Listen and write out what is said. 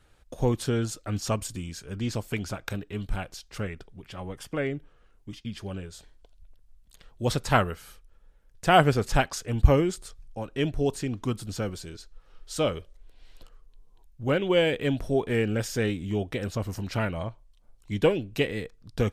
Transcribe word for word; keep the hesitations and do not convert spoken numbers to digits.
quotas and subsidies. And these are things that can impact trade, which I will explain which each one is. What's a tariff? Tariff is a tax imposed on importing goods and services. So when we're importing, let's say you're getting something from China, you don't get it, the